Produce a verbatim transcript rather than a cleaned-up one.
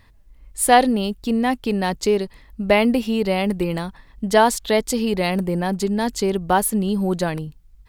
Sir ਨੇ ਕਿੰਨਾ ਕਿੰਨਾ ਚਿਰ ਬੈਂਡ ਹੀ ਰਹਿਣ ਦੇਣਾ ਜਾਂ ਸਟ੍ਰੈਚ ਹੀ ਰਹਿਣ ਦੇਣਾ ਜਿੰਨਾ ਚਿਰ ਬੱਸ ਨੀ ਹੋ ਜਾਣੀ.